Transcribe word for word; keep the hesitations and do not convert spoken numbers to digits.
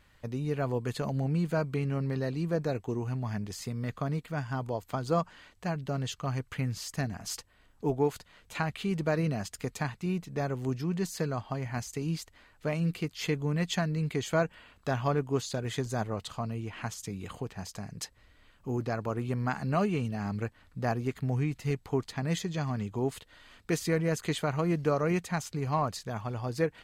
اداره روابط عمومی و بین‌المللی و در گروه مهندسی مکانیک و هوافضا در دانشگاه پرینستون است. او گفت تأکید بر این است که تهدید در وجود سلاح‌های هسته‌ای است و اینکه چگونه چندین کشور در حال گسترش زرادخانه هسته‌ای خود هستند. او درباره معنای این امر در یک محیط پرتنش جهانی گفت بسیاری از کشورهای دارای تسلیحات در حال حاضر